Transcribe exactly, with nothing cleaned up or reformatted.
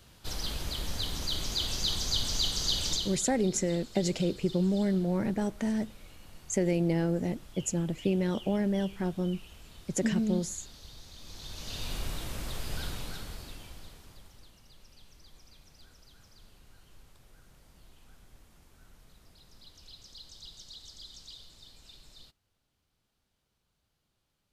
We're starting to educate people more and more about that, so they know that it's not a female or a male problem, it's a mm-hmm. couple's.